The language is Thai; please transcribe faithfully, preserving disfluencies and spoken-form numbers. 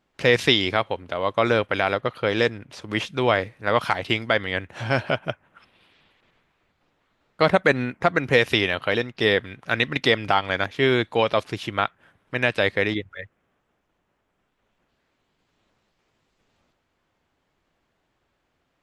เพลย์ โฟร์ครับผมแต่ว่าก็เลิกไปแล้วแล้วก็เคยเล่น สวิตช์ ด้วยแล้วก็ขายทิ้งไปเหมือนกันก็ถ้าเป็นถ้าเป็น เพลย์ โฟร์เนี่ยเคยเล่นเกมอันนี้เป็นเกมดังเลยนะชื่อ Ghost of Tsushima ไม่แน่ใจเคยได้ยินไหม